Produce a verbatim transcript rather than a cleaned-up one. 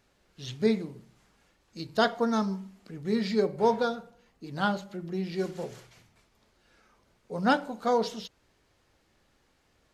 zbilju. I tako nam približio Boga i nas približio Bogu. Onako kao što